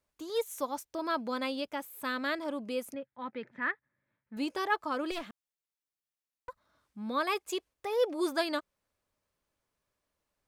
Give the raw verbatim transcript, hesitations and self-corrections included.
ती सस्तोमा बनाइएका सामानहरू बेच्ने अपेक्षा वितरकहरूले हानि पहुँचाउने मलाई चित्तै बुझ्दैन।